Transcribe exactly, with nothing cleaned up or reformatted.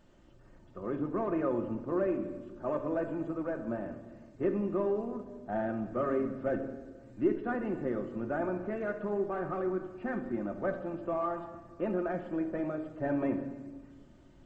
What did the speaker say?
Stories of rodeos and parades, colorful legends of the Red Man, hidden gold, and buried treasure. The exciting tales from the Diamond K are told by Hollywood's champion of Western stars, internationally famous Ken Maynard.